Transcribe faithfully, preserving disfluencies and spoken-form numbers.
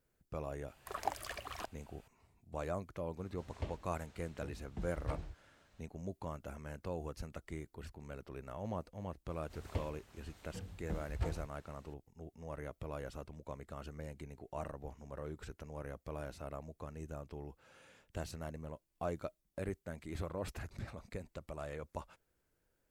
pelaajia niin kuin vajaan, tai onko nyt jopa kahden kentällisen verran niin kuin mukaan tähän meidän touhuun. Sen takia, kun, sit, kun meille tuli nämä omat, omat pelaajat, jotka oli, ja sitten tässä kevään ja kesän aikana on tullut nu, nuoria pelaajia saatu mukaan, mikä on se meidänkin niin kuin arvo numero yksi, että nuoria pelaajia saadaan mukaan. Niitä on tullut tässä näin, niin meillä on aika erittäinkin iso roster, että meillä on kenttäpelaajia jopa